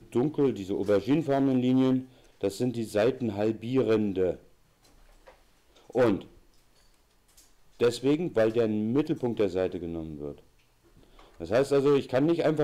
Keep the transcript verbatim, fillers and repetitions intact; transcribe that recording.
Dunkel, diese auberginefarbenen Linien, das sind die Seitenhalbierende. Und deswegen, weil der Mittelpunkt der Seite genommen wird. Das heißt also, ich kann nicht einfach